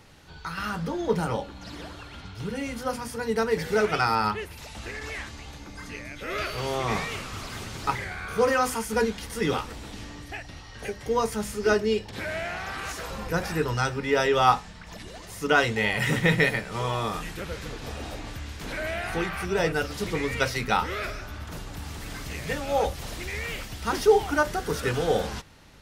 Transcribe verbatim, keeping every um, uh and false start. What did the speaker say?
ああどうだろう、ブレイズはさすがにダメージ食らうかな。うん、あこれはさすがにきついわ。ここはさすがにガチでの殴り合いは辛いねうんこいつぐらいになるとちょっと難しいか。でも多少食らったとしても